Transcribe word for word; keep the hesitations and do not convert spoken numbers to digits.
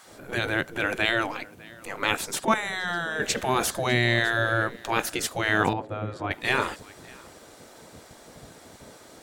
that are, that are there, like, you know, Madison Square, Chippewa Square, Pulaski Square, all of those, like, yeah.